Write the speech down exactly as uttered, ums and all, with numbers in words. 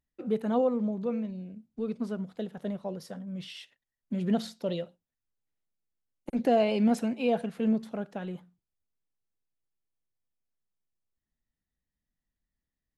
بيتناول الموضوع من وجهة نظر مختلفة تانية خالص، يعني مش مش بنفس الطريقة. انت مثلا ايه اخر فيلم اتفرجت عليه؟